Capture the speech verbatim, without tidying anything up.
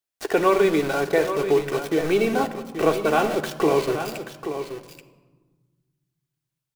que no arribin a aquesta puntuació mínima restaran exclosos.